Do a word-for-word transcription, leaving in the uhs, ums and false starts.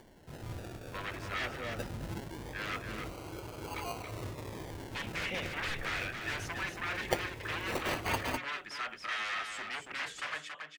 Cara, essa é uma imagem que sabe, pra subir o preço só pra